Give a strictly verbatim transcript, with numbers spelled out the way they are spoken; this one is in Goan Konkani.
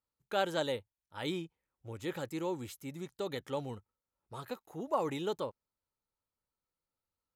उपकार जाले, आई, म्हजेखातीर हो विश्तीद विकतो घेतलो म्हूण. म्हाका खूब आवडिल्लो तो.